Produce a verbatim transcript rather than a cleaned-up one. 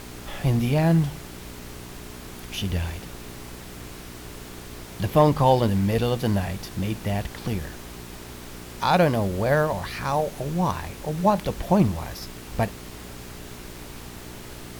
In the end, she died. The phone call in the middle of the night made that clear. I don't know where or how or why or what the point was, but